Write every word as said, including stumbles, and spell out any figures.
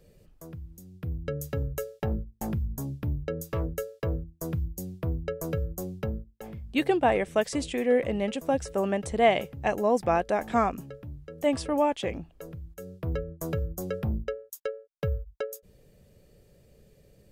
You can buy your Flexi Extruder and NinjaFlex filament today at lulzbot dot com. Thanks for watching.